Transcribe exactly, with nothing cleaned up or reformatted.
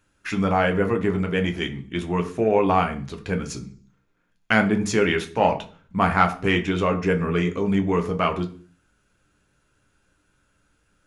that I have ever given of anything is worth four lines of Tennyson, and in serious thought my half pages are generally only worth about as